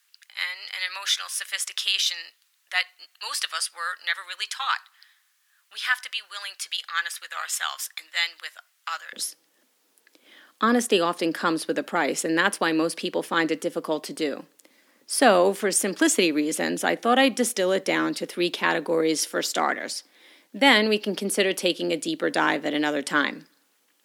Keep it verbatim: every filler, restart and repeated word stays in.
and an emotional sophistication that most of us were never really taught. We have to be willing to be honest with ourselves and then with others. Honesty often comes with a price, and that's why most people find it difficult to do. So, for simplicity reasons, I thought I'd distill it down to three categories for starters. Then we can consider taking a deeper dive at another time.